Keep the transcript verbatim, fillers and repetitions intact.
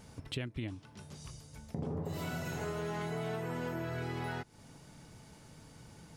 Champion.